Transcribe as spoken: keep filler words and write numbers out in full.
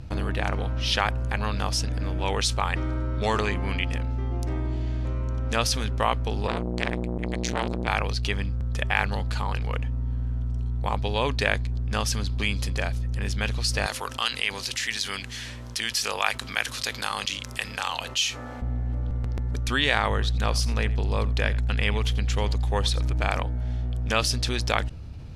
on the Redoubtable shot Admiral Nelson in the lower spine, mortally wounding him. Nelson was brought below deck and control of the battle was given to Admiral Collingwood. While below deck, Nelson was bleeding to death, and his medical staff were unable to treat his wound due to the lack of medical technology and knowledge. For three hours, Nelson lay below deck, unable to control the course of the battle. Nelson to his doctor